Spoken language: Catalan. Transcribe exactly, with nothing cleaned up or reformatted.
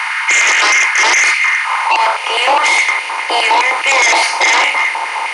motius i un benestar